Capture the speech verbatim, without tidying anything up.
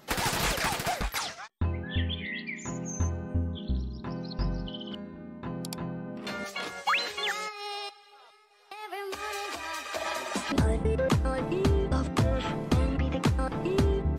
I'll be the